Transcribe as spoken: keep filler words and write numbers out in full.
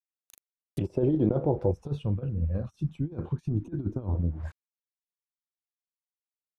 Il s'agit d'une importante station balnéaire située à proximité de Taormine.